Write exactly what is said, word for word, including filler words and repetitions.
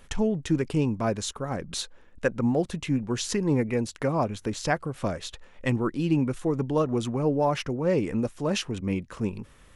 told to the king by the scribes, that the multitude were sinning against God as they sacrificed, and were eating before the blood was well washed away and the flesh was made clean.